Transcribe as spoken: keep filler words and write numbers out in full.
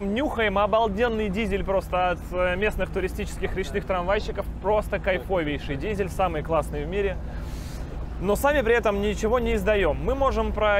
Нюхаем обалденный дизель просто от местных туристических речных трамвайщиков. Просто кайфовейший дизель, самый классный в мире. Но сами при этом ничего не издаем. Мы можем про